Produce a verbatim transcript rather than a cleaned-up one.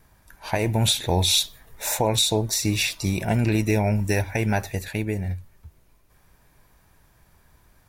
Reibungslos vollzog sich die Eingliederung der Heimatvertriebenen.